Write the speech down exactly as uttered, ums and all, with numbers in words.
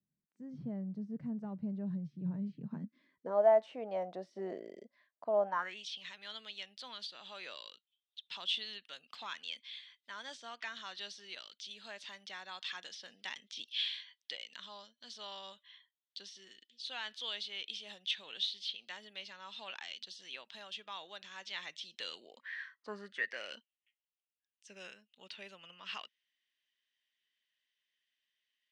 之前就是看照片就很喜欢喜欢，然后在去年就是 Corona 的疫情还没有那么严重的时候，有跑去日本跨年，然后那时候刚好就是有机会参加到他的圣诞季，对，然后那时候就是虽然做一些一些很糗的事情，但是没想到后来就是有朋友去帮我问他，他竟然还记得我，就是觉得这个我推怎么那么好。